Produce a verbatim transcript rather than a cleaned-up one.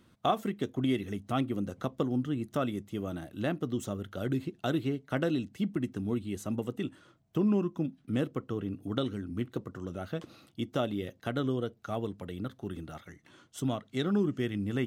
ஆப்பிரிக்க குடியேறிகளை தாங்கி வந்த கப்பல் ஒன்று இத்தாலிய தீவான லாம்பெதூசாவிற்கு அருகே அருகே கடலில் தீப்பிடித்து மூழ்கிய சம்பவத்தில் தொன்னூறுக்கும் மேற்பட்டோரின் உடல்கள் மீட்கப்பட்டுள்ளதாக இத்தாலிய கடலோர காவல் படையினர் கூறுகின்றார்கள். சுமார் இருநூறு பேரின் நிலை